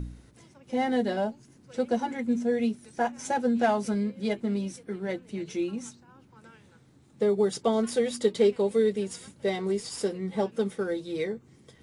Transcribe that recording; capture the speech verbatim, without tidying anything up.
Canada took one hundred thirty-seven thousand Vietnamese refugees. There were sponsors to take over these families and help them for a year.